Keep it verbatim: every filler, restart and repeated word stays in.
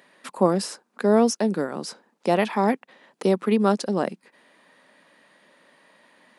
Of course, girls and girls, get at heart, they are pretty much alike.